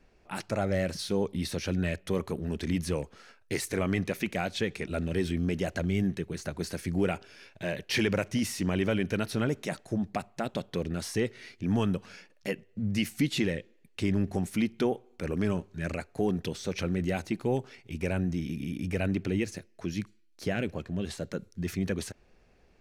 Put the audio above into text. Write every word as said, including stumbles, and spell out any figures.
attraverso i social network, un utilizzo estremamente efficace che l'hanno reso immediatamente questa, questa figura eh, celebratissima a livello internazionale, che ha compattato attorno a sé il mondo. È difficile che in un conflitto, perlomeno nel racconto social mediatico, i grandi, i, i grandi player sia così chiaro, in qualche modo è stata definita questa